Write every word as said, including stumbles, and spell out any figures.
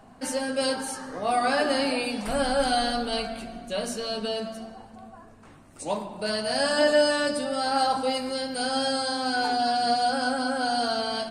كسبت وعليها ما اكتسبت ربنا لا تؤاخذنا